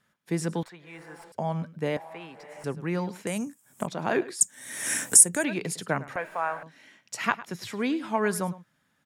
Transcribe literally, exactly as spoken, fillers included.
visible to users on their feed. It's a real thing, not a hoax. So go to your Instagram profile, tap the three horizontal